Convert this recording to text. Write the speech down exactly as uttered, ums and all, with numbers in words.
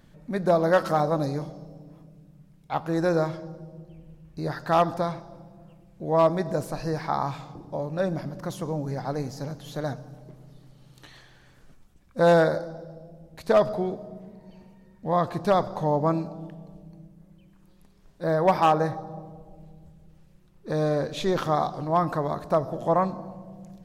midda laga qaadanayo caqiidada iyo ahkaamta waa midda saxiixa ah oo nabi maxamed ka sugan weeyay calayhi salaatu wasalaam ee kitaabku waa kitaab kooban ee waxa leh ee sheekha cinwaanka waa kitaab ku qoran